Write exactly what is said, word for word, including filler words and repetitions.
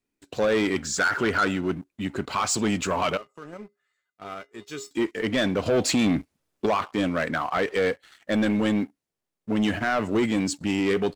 play exactly how you would you could possibly draw it up for him. Uh, it just it, again the whole team locked in right now. I uh, and then when when you have Wiggins be able